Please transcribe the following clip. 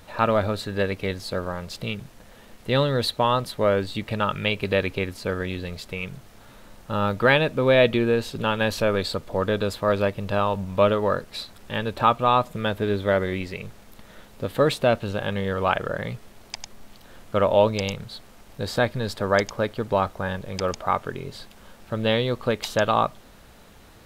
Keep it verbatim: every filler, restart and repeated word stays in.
how do I host a dedicated server on Steam? The only response was you cannot make a dedicated server using Steam. Uh, granted, the way I do this is not necessarily supported as far as I can tell, but it works. And to top it off, the method is rather easy. The first step is to enter your library. Go to All Games. The second is to right-click your blockland and go to Properties. From there, you'll click Set Op